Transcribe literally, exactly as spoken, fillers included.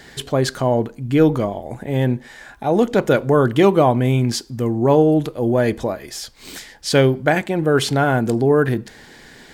This place called Gilgal. And I looked up that word. Gilgal means the rolled away place. So back in verse nine, the Lord had